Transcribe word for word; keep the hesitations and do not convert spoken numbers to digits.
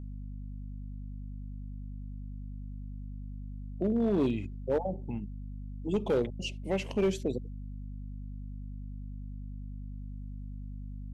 Ui, top. Mas o quê? Vais, vais correr este.